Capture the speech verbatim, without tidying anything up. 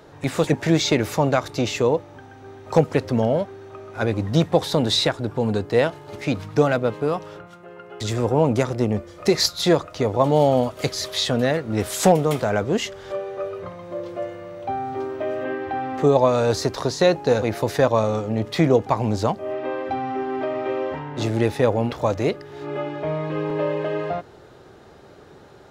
Il faut éplucher le fond d'artichaut complètement avec dix pour cent de chair de pomme de terre, puis dans la vapeur. Je veux vraiment garder une texture qui est vraiment exceptionnelle, mais fondante à la bouche. Pour euh, cette recette, il faut faire euh, une tuile au parmesan. Je voulais faire en trois D.